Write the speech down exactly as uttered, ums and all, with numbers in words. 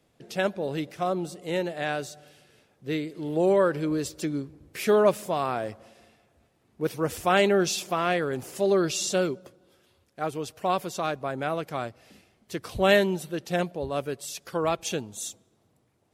The temple, he comes in as the Lord who is to purify with refiner's fire and fuller's soap, as was prophesied by Malachi, to cleanse the temple of its corruptions.